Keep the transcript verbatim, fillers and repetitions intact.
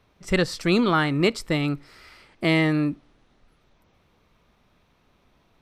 hit a streamlined niche thing, and